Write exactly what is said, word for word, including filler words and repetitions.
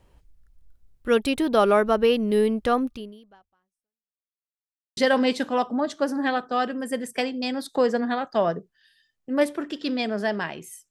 প্ৰতিটো দলৰ বাবে ন্যূনতম তিনি বা Geralmente eu coloco um monte de coisa no relatório, mas eles querem menos coisa no relatório. Mas por que que menos é mais?